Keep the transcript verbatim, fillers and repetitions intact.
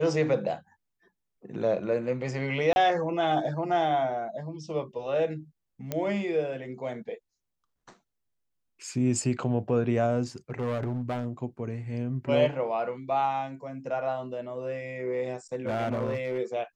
Eso sí es verdad. La, la- la invisibilidad es una, es una, es un superpoder muy de delincuente. Sí, sí, como podrías robar un banco, por Puedes ejemplo. robar un banco, entrar a donde no debes, hacer lo que no Claro, debes. O sea,